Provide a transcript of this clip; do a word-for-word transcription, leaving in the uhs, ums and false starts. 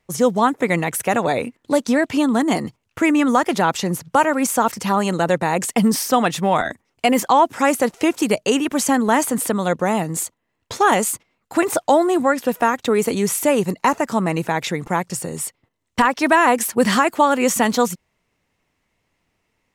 you'll want for your next getaway, like European linen, premium luggage options, buttery soft Italian leather bags, and so much more. And is all priced at fifty to eighty percent less than similar brands. Plus, Quince only works with factories that use safe and ethical manufacturing practices. Pack your bags with high-quality essentials.